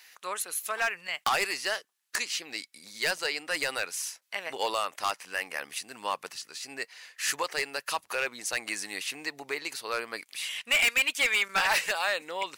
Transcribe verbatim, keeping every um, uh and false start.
Doğru söylüyorsun. Solaryum ne? Ayrıca şimdi yaz ayında yanarız. Evet. Bu olağan tatilden gelmişindir, muhabbet açılır. Şimdi Şubat ayında kapkara bir insan geziniyor. Şimdi bu belli ki solaryuma gitmiş. Ne emeni kemiğim ben. Hayır, ne oldu?